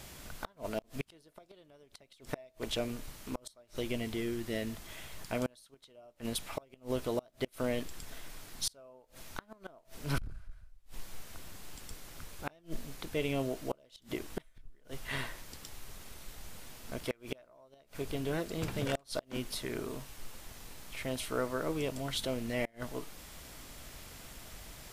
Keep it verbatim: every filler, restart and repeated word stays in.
I don't know, because if I get another texture pack, which I'm most likely going to do, then I'm going to switch it up, and it's probably going to look a lot different. So, I don't know. I'm debating on what I should do, really. Okay, we got all that cooking. Do I have anything else I need to transfer over? Oh, we got more stone there. Well,